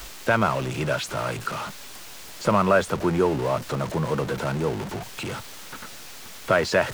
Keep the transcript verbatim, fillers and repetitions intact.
Tämä oli hidasta aikaa. Samanlaista kuin jouluaattona, kun odotetaan joulupukkia. Tai sähkö.